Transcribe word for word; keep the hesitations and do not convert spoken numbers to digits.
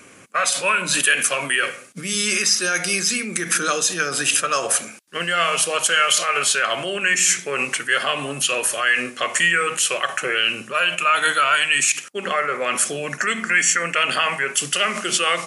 Was wollen Sie denn von mir? Wie ist der G sieben Gipfel aus Ihrer Sicht verlaufen? Nun ja, es war zuerst alles sehr harmonisch und wir haben uns auf ein Papier zur aktuellen Weltlage geeinigt und alle waren froh und glücklich und dann haben wir zu Trump gesagt,